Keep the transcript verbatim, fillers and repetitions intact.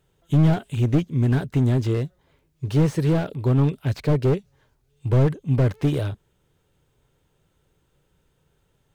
ᱤᱧᱟᱹᱜ ᱦᱤᱸᱫᱤᱡ ᱢᱮᱱᱟᱜ ᱛᱤᱧᱟᱹ ᱡᱮ ᱜᱮᱥ ᱨᱮᱭᱟᱜ ᱜᱚᱱᱚᱝ ᱟᱪᱠᱟᱜᱮ ᱵᱟᱹᱰᱼᱵᱟᱹᱲᱛᱤᱜᱼᱟ ᱾